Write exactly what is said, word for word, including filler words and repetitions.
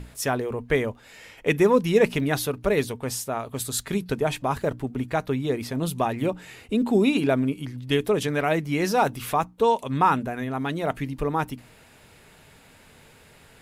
europeo. E devo dire che mi ha sorpreso questa, questo scritto di Aschbacher pubblicato ieri, se non sbaglio, in cui la, il direttore generale di E S A di fatto manda nella maniera più diplomatica